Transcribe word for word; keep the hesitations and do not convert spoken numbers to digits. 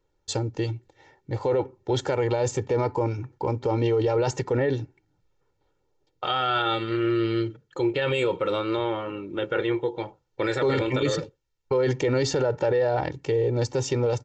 Santi, mejor busca arreglar este tema con, con tu amigo. ¿Ya hablaste con él? Ah, mm, ¿con qué amigo? Perdón, no, me perdí un poco con esa Con el que pregunta, no la hizo, verdad. con el que no hizo la tarea, el que no está haciendo las